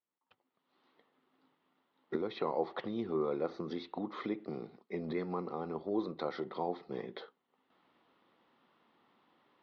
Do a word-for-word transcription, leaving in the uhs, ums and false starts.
Löcher auf Kniehöhe lassen sich gut flicken, indem man eine Hosentasche draufnäht.